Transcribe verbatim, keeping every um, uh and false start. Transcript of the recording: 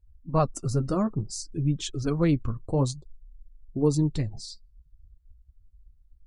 but the darkness which the vapor caused was intense.